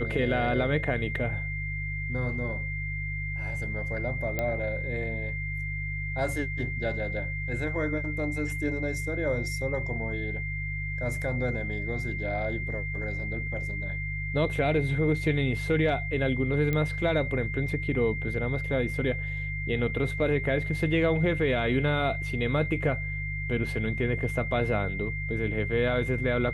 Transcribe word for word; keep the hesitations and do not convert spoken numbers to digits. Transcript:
Que la, la Eh, mecánica. no, no. Ah, se me fue la palabra. Eh, ah, sí, ya, ya, ya. ¿Ese juego entonces tiene una historia o es solo como ir cascando enemigos y ya y progresando el personaje? No, claro, esos juegos tienen historia. En algunos es más clara, por ejemplo en Sekiro, pues era más clara la historia. Y en otros parece cada vez que usted llega a un jefe hay una cinemática, pero usted no entiende qué está pasando. Pues el jefe a veces le habla